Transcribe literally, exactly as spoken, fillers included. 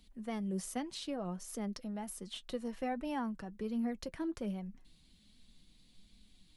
Then Lucentio sent a message to the fair Bianca bidding her to come to him.